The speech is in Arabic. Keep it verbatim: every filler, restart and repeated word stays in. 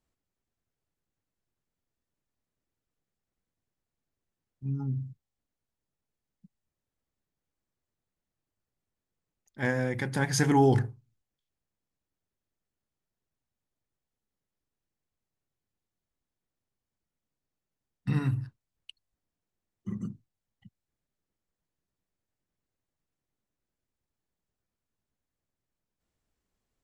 مم. آه كابتن امريكا سيفل وور. مم.